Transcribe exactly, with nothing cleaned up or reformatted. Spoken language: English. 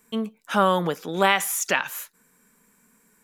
home with less stuff.